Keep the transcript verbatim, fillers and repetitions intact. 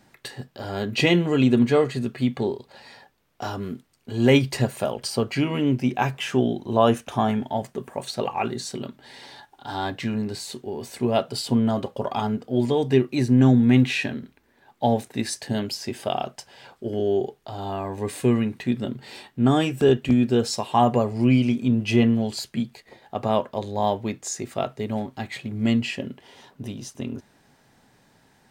uh, generally the majority of the people um, later felt. So during the actual lifetime of the Prophet ﷺ, uh, during the throughout the Sunnah, the Quran, although there is no mention of this term sifat or uh, referring to them, neither do the Sahaba really in general speak about Allah with sifat. They don't actually mention these things.